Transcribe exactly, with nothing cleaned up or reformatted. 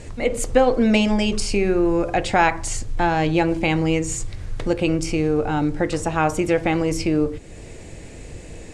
It's built mainly to attract uh, young families looking to um, purchase a house. These are families who